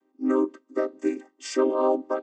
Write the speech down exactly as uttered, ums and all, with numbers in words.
Note that the Show All button